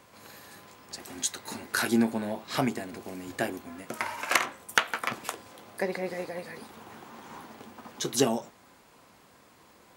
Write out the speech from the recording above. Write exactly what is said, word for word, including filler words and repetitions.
じゃあちょっとこの鍵のこの刃みたいなところね、痛い部分ね、ガリガリガリガリガリ。ちょっとじゃあ